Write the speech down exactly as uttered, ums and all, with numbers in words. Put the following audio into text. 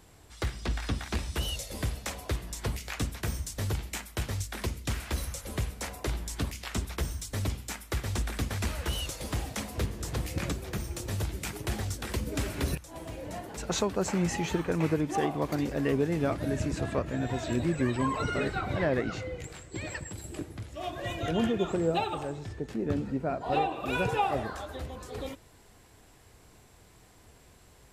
الشوط الثاني سيشارك المدرب سعيد وطني اللعبة ليلى التي سوف تعطي نفس جديد لهجوم الفريق العرائشي. ومنذ دخولها أزعجت كثيرا دفاع فريق نزاهة الأزرق.